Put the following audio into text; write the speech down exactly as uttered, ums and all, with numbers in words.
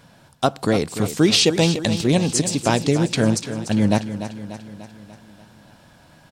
Upgrade for free shipping and three sixty-five day returns on your next